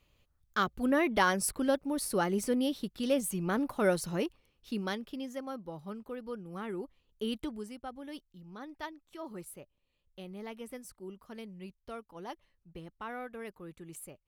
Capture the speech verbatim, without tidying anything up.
আপোনাৰ ডাঞ্চ স্কুলত মোৰ ছোৱালীজনীয়ে শিকিলে যিমান খৰচ হয় সিমানখিনি যে মই বহন কৰিব নোৱাৰো এইটো বুজি পাবলৈ ইমান টান কিয় হৈছে? এনে লাগে যেন স্কুলখনে নৃত্যৰ কলাক বেপাৰৰ দৰে কৰি তুলিছে।